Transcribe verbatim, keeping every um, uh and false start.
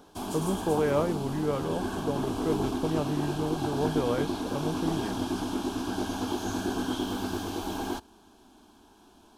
Pablo Correa évolue alors dans le club de première division de Wanderers à Montevideo.